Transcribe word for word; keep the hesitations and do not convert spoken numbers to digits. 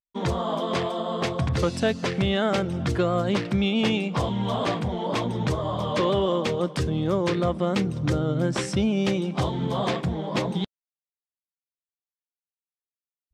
Protect me and guide me, Allahu Allah. Oh, to your love and mercy, Allahu Allah.